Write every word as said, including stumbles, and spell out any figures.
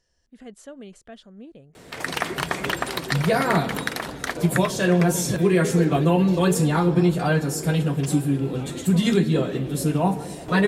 We've had so many special meetings. Ja, die Vorstellung das wurde ja schon übernommen. neunzehn Jahre bin ich alt, das kann ich noch hinzufügen und studiere hier in Düsseldorf. Meine